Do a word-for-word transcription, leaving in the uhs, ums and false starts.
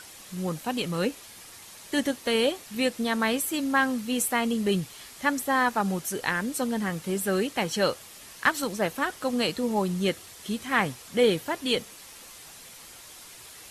nguồn phát điện mới. Từ thực tế, việc nhà máy xi măng V S I Ninh Bình tham gia vào một dự án do Ngân hàng Thế giới tài trợ, áp dụng giải pháp công nghệ thu hồi nhiệt khí thải để phát điện